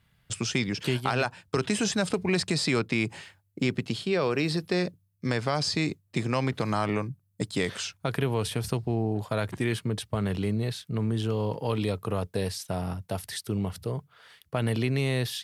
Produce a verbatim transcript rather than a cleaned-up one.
στους ίδιους. Και Αλλά πρωτίστως είναι αυτό που λες και εσύ, ότι η επιτυχία ορίζεται με βάση τη γνώμη των άλλων εκεί έξω. Ακριβώς. Αυτό που χαρακτηρίζουμε τις Πανελλήνιες, νομίζω όλοι οι ακροατές θα ταυτιστούν με αυτό. Οι Πανελλήνιες